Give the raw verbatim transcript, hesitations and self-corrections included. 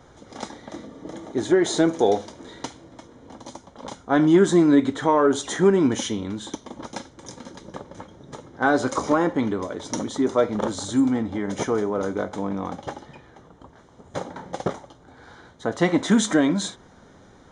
is very simple. I'm using the guitar's tuning machines as a clamping device. Let me see if I can just zoom in here and show you what I've got going on. So I've taken two strings,